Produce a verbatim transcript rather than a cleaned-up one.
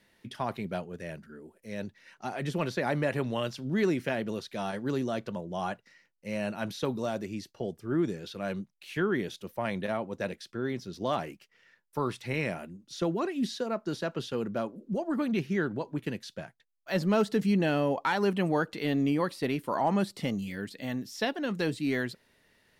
talking about with Andrew. And I just want to say I met him once, really fabulous guy, really liked him a lot. And I'm so glad that he's pulled through this. And I'm curious to find out what that experience is like firsthand. So why don't you set up this episode about what we're going to hear and what we can expect? As most of you know, I lived and worked in New York City for almost ten years. And seven of those years,